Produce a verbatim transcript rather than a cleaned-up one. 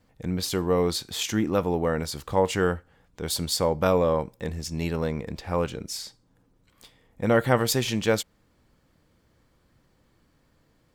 In Mister Rowe's street-level awareness of culture, there's some Saul Bellow in his needling intelligence. In our conversation, Jess